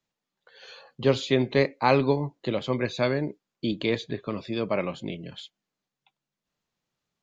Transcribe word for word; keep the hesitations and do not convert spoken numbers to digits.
George siente algo que los hombres saben y que es desconocido para los niños.